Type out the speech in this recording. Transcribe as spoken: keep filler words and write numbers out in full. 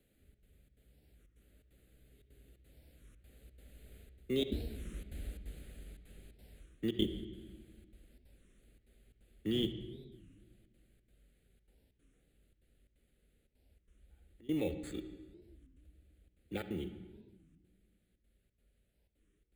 に、に、に、荷物、何